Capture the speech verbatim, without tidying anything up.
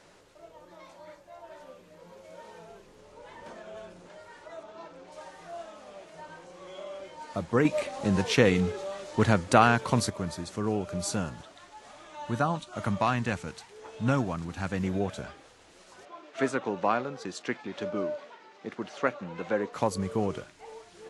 A break in the chain would have dire consequences for all concerned. Without a combined effort, no one would have any water. Physical violence is strictly taboo. It would threaten the very cosmic order.